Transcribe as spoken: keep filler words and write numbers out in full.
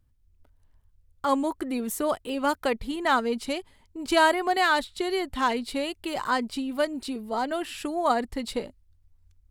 અમુક દિવસો એવા કઠીન આવે છે જ્યારે મને આશ્ચર્ય થાય છે કે આ જીવન જીવવાનો શું અર્થ છે.